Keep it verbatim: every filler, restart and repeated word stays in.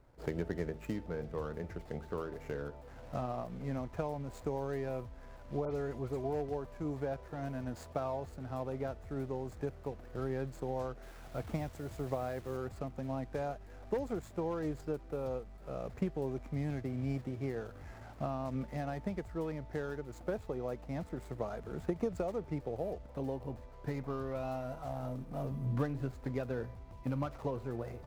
significant achievement or an interesting story to share. Um, you know, telling the story of whether it was a World War Two veteran and his spouse and how they got through those difficult periods, or a cancer survivor or something like that. Those are stories that the uh, people of the community need to hear. Um, and I think it's really imperative, especially like cancer survivors. It gives other people hope. The local paper uh, uh, uh, brings us together in a much closer way.